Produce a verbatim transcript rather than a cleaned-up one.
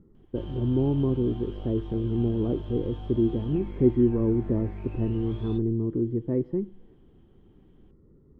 But the more models it's facing, the more likely it is to do damage, because you roll dice depending on how many models you're facing.